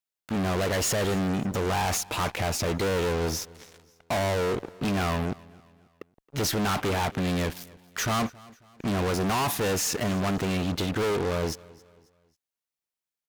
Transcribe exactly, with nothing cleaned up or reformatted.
you know, like I said in the last podcast I did, it was all, you know, this would not be happening if Trump, you know, was in office. And one thing that he did great was